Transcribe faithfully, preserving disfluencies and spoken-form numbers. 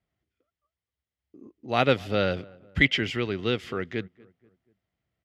A lot of uh, preachers really live for a good